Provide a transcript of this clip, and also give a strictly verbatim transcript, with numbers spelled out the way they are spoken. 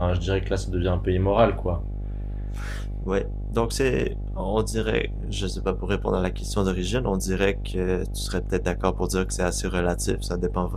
Enfin, je dirais que là, ça devient un peu immoral, quoi. Ouais. Donc c'est, on dirait, je sais pas, pour répondre à la question d'origine, on dirait que tu serais peut-être d'accord pour dire que c'est assez relatif, ça dépend